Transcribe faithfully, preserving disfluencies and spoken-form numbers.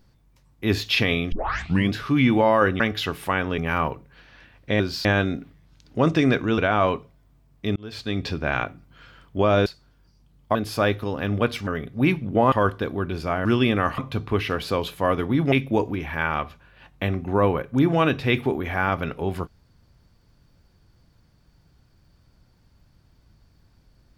is changed. It means who you are and your strengths are finally out. And, and one thing that really stood out in listening to that was our cycle and what's right. We want the part that we're desiring, really in our hunt to push ourselves farther. We want to take what we have and grow it. We want to take what we have and over.